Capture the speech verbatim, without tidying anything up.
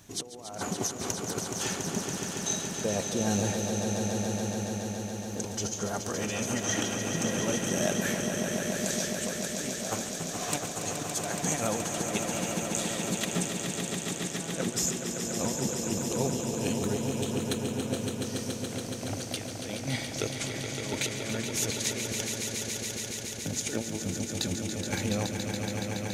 So uh, back in, it'll just drop right in here, like that. Panel. Oh, okay, you know.